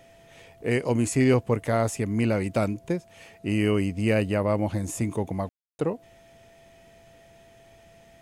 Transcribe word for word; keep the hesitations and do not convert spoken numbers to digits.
eh, homicidios por cada cien mil habitantes y hoy día ya vamos en cinco coma cuatro.